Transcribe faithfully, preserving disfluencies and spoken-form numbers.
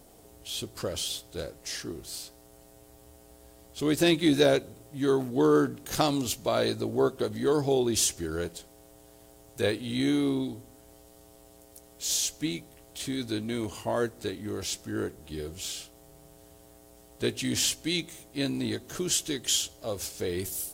suppress that truth. So we thank you that your word comes by the work of your Holy Spirit, that you speak to the new heart that your Spirit gives, that you speak in the acoustics of faith,